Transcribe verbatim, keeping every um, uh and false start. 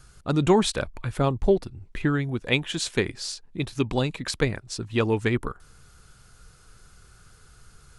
On the doorstep, I found Polton peering with anxious face into the blank expanse of yellow vapor.